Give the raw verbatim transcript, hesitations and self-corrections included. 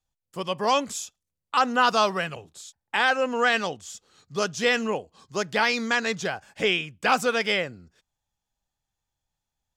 For the Bronx, another Reynolds. Adam Reynolds, the general, the game manager. He does it again.